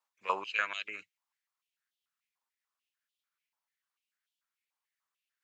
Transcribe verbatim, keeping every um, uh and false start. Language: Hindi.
बहू से हमारी